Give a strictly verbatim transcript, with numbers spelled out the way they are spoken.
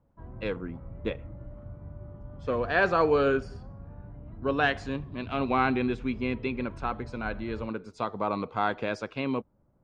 every day. So as I was relaxing and unwinding this weekend, thinking of topics and ideas I wanted to talk about on the podcast, I came up